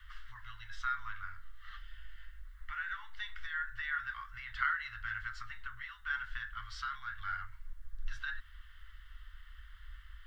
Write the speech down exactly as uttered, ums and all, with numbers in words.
we're building a satellite lab. But I don't think they're they are the, the entirety of the benefits. I think the real benefit of a satellite lab is that